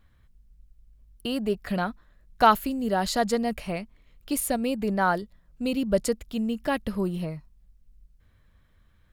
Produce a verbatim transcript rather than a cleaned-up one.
ਇਹ ਦੇਖਣਾ ਕਾਫ਼ੀ ਨਿਰਾਸ਼ਾਜਨਕ ਹੈ ਕੀ ਸਮੇਂ ਦੇ ਨਾਲ ਮੇਰੀ ਬੱਚਤ ਕਿੰਨੀ ਘੱਟ ਹੋਈ ਹੈ।